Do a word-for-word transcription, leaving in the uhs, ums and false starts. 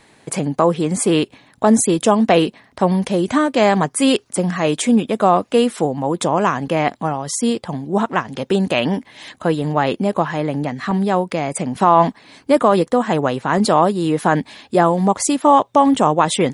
情報顯示，軍事裝備同其他嘅物資正係穿越一個幾乎冇阻攔嘅俄羅斯同烏克蘭嘅邊境。佢認為呢一個係令人堪憂嘅情況，呢一個亦都係違反咗二月份由莫斯科幫助斡旋